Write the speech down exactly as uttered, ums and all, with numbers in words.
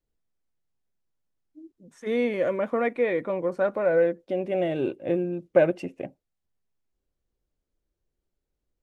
Sí, a lo mejor hay que concursar para ver quién tiene el, el peor chiste.